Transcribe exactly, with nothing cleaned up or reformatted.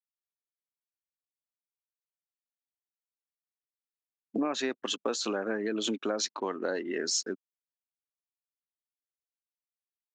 No, sí, por supuesto, la era de hielo es un clásico, ¿verdad? Y es,